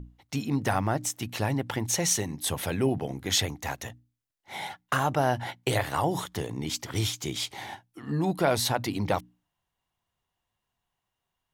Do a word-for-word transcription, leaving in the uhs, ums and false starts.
die ihm damals die kleine Prinzessin zur Verlobung geschenkt hatte. Aber er rauchte nicht richtig. Lukas hatte ihm da